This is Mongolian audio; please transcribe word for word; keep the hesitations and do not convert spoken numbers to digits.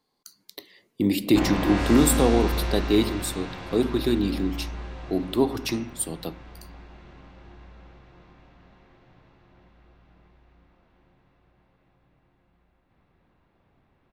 Эмэгтэйчүүд өвдгөнөөс доогуур утгатай дээлэмсүүд хоёр хөлөө нийлүүлж өвдгөө хучин суудаг.